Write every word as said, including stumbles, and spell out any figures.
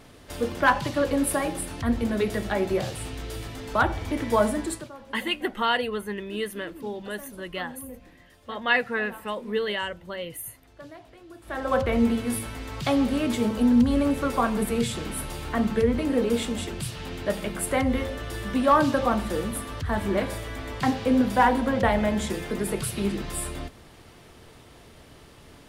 with practical insights and innovative ideas. But it wasn't just about... I think the party was an amusement for most of the guests, but Micro felt really out of place. Connecting with fellow attendees, engaging in meaningful conversations, and building relationships that extended beyond the conference have left an invaluable dimension to this experience.